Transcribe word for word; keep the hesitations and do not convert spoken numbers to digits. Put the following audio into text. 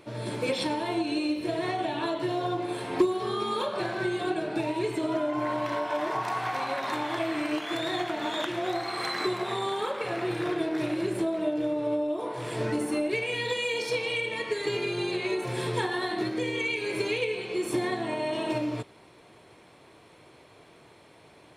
يحيي العدو بوكا ينبي زرور يحيي العدو بوكا ينبي زرور تسري غيشي ندريس هندريزي تسان